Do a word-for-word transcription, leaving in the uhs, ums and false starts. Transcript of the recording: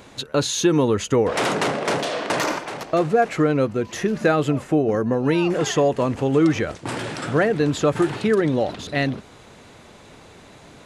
A similar story. A veteran of the two thousand four Marine assault on Fallujah, Brandon suffered hearing loss and